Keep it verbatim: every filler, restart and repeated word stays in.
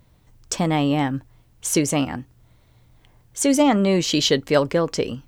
ten a m Suzanne. Suzanne knew she should feel guilty.